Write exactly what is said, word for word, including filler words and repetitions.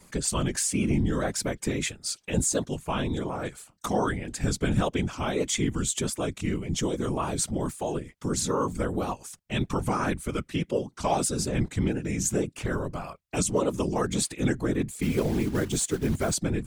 Focus on exceeding your expectations and simplifying your life. Corient has been helping high achievers just like you enjoy their lives more fully, preserve their wealth, and provide for the people, causes, and communities they care about. As one of the largest integrated fee-only registered investment advisors,